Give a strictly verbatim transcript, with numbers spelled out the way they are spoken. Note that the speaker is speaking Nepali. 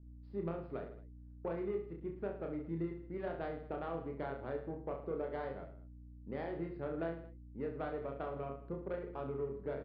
सिमन्सलाई पहिले चिकित्सा समितिले पीडादायी तनाव विकार भएको पत्तो लगाएर न्यायाधीशहरूलाई यसबारे बताउन थुप्रै अनुरोध गरे।